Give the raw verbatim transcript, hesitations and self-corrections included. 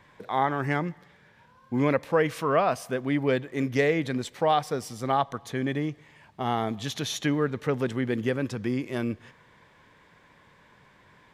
honor him. We want to pray for us that we would engage in this process as an opportunity um, just to steward the privilege we've been given to be in